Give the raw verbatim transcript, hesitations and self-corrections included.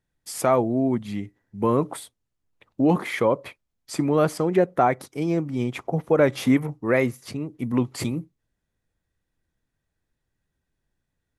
saúde, bancos, workshop, simulação de ataque em ambiente corporativo, Red Team e Blue Team.